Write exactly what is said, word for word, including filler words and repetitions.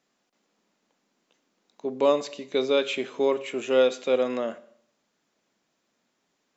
кубанский казачий хор чужая сторона